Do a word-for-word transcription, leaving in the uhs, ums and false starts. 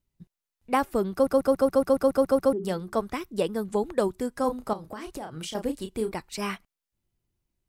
Đa phần câu câu câu câu câu câu câu câu câu câu nhận công tác giải ngân vốn đầu tư công còn quá chậm so với chỉ tiêu đặt ra.